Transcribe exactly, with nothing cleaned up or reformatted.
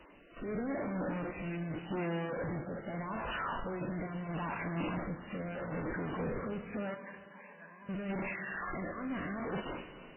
Student and answering to visit that app, or you can download that from the Apple Store or the Google Play Store. And on the app,